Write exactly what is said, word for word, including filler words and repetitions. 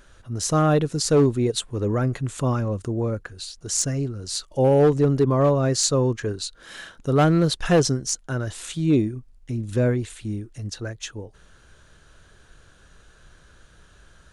On the side of the Soviets were the rank and file of the workers, the sailors, all the undemoralized soldiers, the landless peasants, and a few, a very few, intellectuals.